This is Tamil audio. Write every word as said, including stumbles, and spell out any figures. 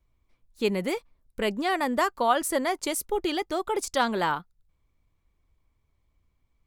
என்னது பிரக்ஞானந்தா கார்ல்சன செஸ் போட்டில தோக்கடிச்சுட்டாங்களா!